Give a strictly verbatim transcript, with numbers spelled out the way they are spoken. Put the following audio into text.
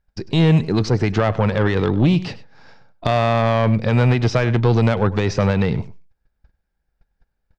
in. It looks like they drop one every other week. Um, and then they decided to build a network based on that name.